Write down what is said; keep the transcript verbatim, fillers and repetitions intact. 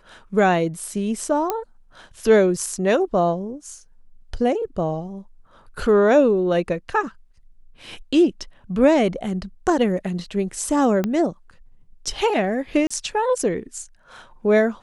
ride seesaw, throw snowballs, play ball, crow like a cock, eat bread and butter and drink sour milk, tear his trousers, wear